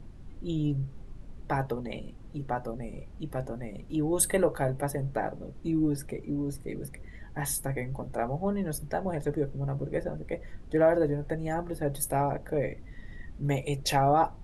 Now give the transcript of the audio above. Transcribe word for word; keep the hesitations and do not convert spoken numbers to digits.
y patonee, y patonee, y patonee, y busque local para sentarnos, y busque, y busque, y busque, hasta que encontramos uno y nos sentamos, él se pidió como una hamburguesa, no sé qué. Yo la verdad, yo no tenía hambre, o sea, yo estaba que me echaba